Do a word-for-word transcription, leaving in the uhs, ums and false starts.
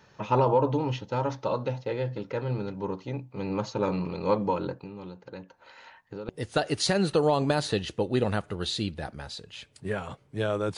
حالة برضو مش هتعرف تقضي احتياجك الكامل من البروتين من مثلا من وجبة ولا اتنين ولا تلاتة. It's, it sends the wrong message, but we don't have to receive that message. Yeah, yeah, that's